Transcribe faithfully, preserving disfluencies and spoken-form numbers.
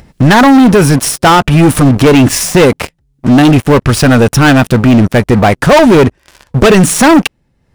not only does it stop you from getting sick ninety-four percent of the time after being infected by COVID, but in some